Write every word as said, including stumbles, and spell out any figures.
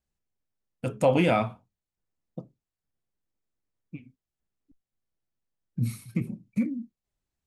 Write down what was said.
الطبيعة.